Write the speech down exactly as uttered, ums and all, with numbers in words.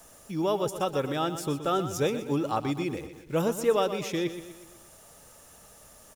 યુવાવસ્થા દરમિયાન સુલતાન ઝૈન ઉલ આબિદીને રહસ્યવાદી શેખ